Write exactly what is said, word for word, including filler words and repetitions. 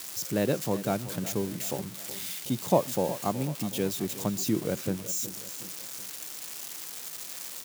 splattered for gun control reform. He called for arming teachers with concealed weapons.